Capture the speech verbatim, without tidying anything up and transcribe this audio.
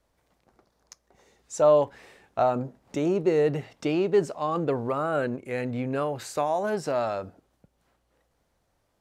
So um, David, David's on the run, and you know, Saul is a,